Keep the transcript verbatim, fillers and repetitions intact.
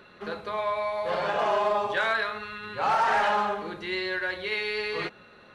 ततो जयं उदीरये